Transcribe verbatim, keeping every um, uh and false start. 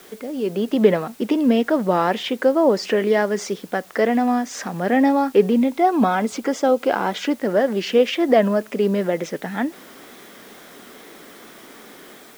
යෙදී තිබෙනවා. ඉතින් මේක වාර්ෂිකව ඕස්ට්‍රේලියාව සිහිපත් කරනවා, සමරනවා. එදිනට මානසික සෞඛ්‍ය ආශ්‍රිතව විශේෂ දැනුවත් කිරීමේ වැඩසටහන්